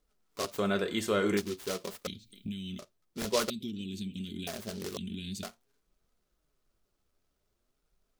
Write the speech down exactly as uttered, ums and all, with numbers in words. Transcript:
katsoa näitä isoja yrityksiä, koska ne on, ne on aika turvallisempana yleensä, niillä on yleensä